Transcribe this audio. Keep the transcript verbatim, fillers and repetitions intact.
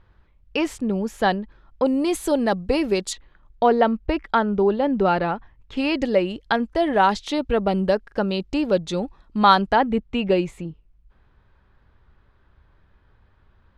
ਇਸ ਨੂੰ ਸੰਨ ਉੱਨੀ ਸੌ ਨੱਬੇ ਵਿੱਚ ਓਲੰਪਿਕ ਅੰਦੋਲਨ ਦੁਆਰਾ ਖੇਡ ਲਈ ਅੰਤਰਰਾਸ਼ਟਰੀ ਪ੍ਰਬੰਧਕ ਕਮੇਟੀ ਵਜੋਂ ਮਾਨਤਾ ਦਿੱਤੀ ਗਈ ਸੀ।